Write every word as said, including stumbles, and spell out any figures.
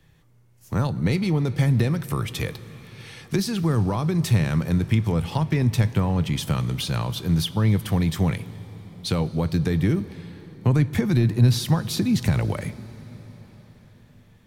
Well, maybe when the pandemic first hit. This is where Robin Tam and the people at Hop-In Technologies found themselves in the spring of twenty twenty. So what did they do? Well, they pivoted in a smart cities kind of way.